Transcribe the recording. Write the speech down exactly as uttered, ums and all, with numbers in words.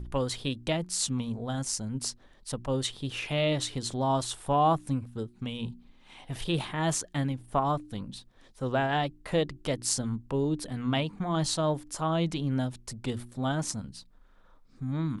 Suppose he gets me lessons. Suppose he shares his lost farthing with me, if he has any farthings, so that I could get some boots and make myself tidy enough to give lessons. Hmm.